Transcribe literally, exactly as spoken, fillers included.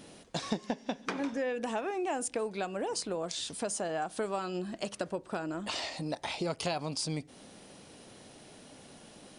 Men du, det här var en ganska oglamorös loge, får jag säga, för att vara en äkta popstjärna. Nej, jag kräver inte så mycket.